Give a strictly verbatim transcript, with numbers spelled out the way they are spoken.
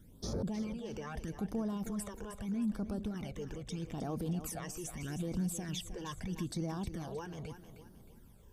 Galeria de artă Cupola a fost aproape neîncăpătoare pentru cei care au venit să asiste la vernisaj, de la critici de artă, oameni de